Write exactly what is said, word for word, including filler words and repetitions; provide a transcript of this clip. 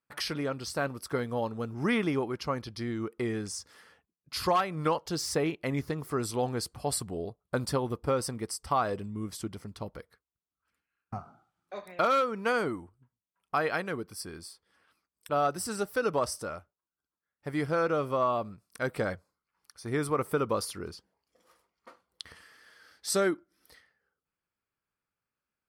actually understand what's going on, when really what we're trying to do is try not to say anything for as long as possible until the person gets tired and moves to a different topic. Okay. Oh, no. I, I know what this is. Uh, this is a filibuster. Have you heard of... Um, okay. So here's what a filibuster is. So,